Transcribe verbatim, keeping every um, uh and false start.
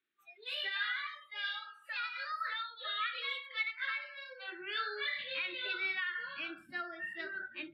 So, so, so, Mommy's gonna cut the roof and put it on, and so it's so, and